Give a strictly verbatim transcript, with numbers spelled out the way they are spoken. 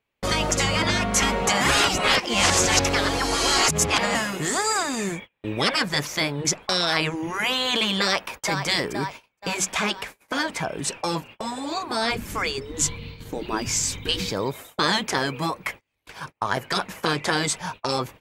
One of the things I really like to do is take photos of all my friends for my special photo book. I've got photos of